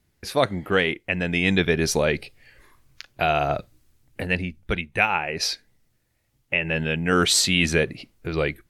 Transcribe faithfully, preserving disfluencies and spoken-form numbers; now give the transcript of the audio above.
It's fucking great. And then the end of it is like, uh, and then he, but he dies. And then the nurse sees that he, it was like